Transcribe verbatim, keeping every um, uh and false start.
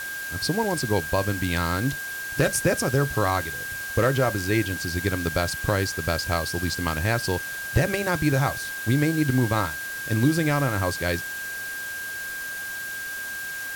If someone wants to go above and beyond, that's that's their prerogative. But our job as agents is to get them the best price, the best house, the least amount of hassle. That may not be the house. We may need to move on. And losing out on a house, guys,